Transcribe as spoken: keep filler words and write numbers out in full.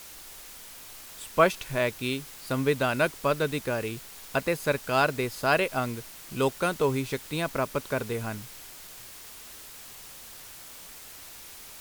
ਸਪੱਸ਼ਟ ਹੈ ਕਿ ਸੰਵਿਧਾਨਕ ਪਦਅਧਿਕਾਰੀ ਅਤੇ ਸਰਕਾਰ ਦੇ ਸਾਰੇ ਅੰਗ ਲੋਕਾਂ ਤੋਂ ਹੀ ਸ਼ਕਤੀਆਂ ਪ੍ਰਾਪਤ ਕਰਦੇ ਹਨ।